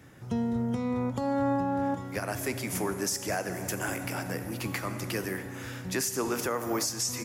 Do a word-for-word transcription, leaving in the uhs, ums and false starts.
God, I thank you for this gathering tonight, God, that we can come together just to lift our voices to you.